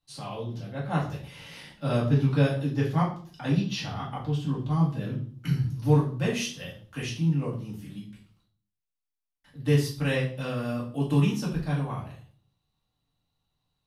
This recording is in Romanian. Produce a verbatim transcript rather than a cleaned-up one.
sau întreaga carte. Uh, pentru că, de fapt, aici Apostolul Pavel vorbește creștinilor din Filipi despre uh, o dorință pe care o are.